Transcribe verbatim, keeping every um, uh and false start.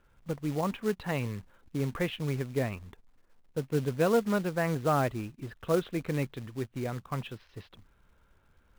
but we want to retain the impression we have gained, that the development of anxiety is closely connected with the unconscious system.